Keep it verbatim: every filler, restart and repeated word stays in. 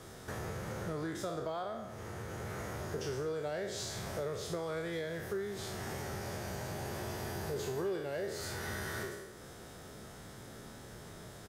No leaks on the bottom, which is really nice. I don't smell any antifreeze. It's really nice.